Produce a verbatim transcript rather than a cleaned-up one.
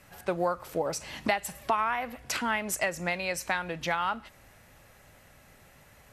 the workforce. That's five times as many as found a job.